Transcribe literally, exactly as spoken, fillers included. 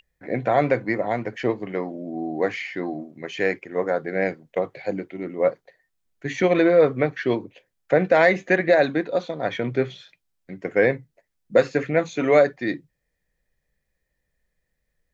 انت عندك بيبقى عندك شغل ووش ومشاكل وجع دماغ وبتقعد تحل طول الوقت في الشغل، بيبقى دماغك شغل. فانت عايز ترجع البيت اصلا عشان تفصل، انت فاهم؟ بس في نفس الوقت